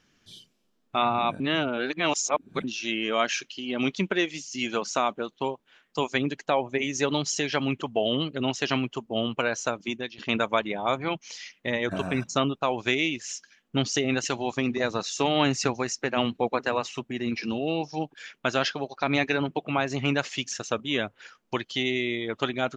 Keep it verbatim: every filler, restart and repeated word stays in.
Ah, né, legal, saúde, eu acho que é muito imprevisível, sabe? Eu tô, tô vendo que talvez eu não seja muito bom, eu não seja muito bom para essa vida de renda variável. É, eu tô Ah, pensando, talvez, não sei ainda se eu vou vender as ações, se eu vou esperar um pouco até elas subirem de novo, mas eu acho que eu vou colocar minha grana um pouco mais em renda fixa, sabia? Porque eu tô ligado